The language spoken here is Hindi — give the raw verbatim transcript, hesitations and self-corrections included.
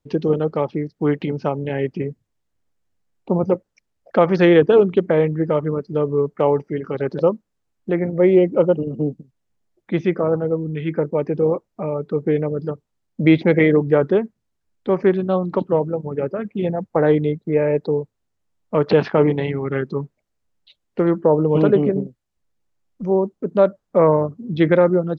थे तो है ना, काफी पूरी टीम सामने आई थी। तो मतलब काफी सही रहता है, उनके पेरेंट भी काफी मतलब प्राउड फील कर रहे थे सब। लेकिन वही एक, अगर हम्म, हम्म, किसी कारण अगर वो नहीं कर पाते तो अ, तो फिर ना मतलब बीच में कहीं रुक जाते, तो फिर ना उनका प्रॉब्लम हो जाता कि ये ना पढ़ाई नहीं किया है तो, और चेस का भी नहीं हो रहा है तो तो भी प्रॉब्लम होता। हम्म, हम्म, लेकिन हम्म, वो इतना अ, जिगरा भी होना